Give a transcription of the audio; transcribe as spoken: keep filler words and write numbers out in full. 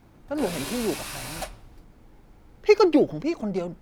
แล้วหนูเห็นพี่อยู่กับใครพี่ก็อยู่ของพี่คนเดียว